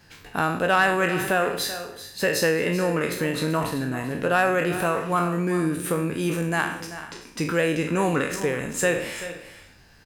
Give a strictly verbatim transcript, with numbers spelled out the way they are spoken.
Um, but I already felt, so, so in normal experience you're not in the moment, but I already felt one removed from even that degraded normal experience. So